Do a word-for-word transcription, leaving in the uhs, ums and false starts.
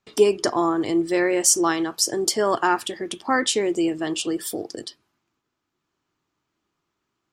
gigged on in various lineups until after her departure they eventually folded.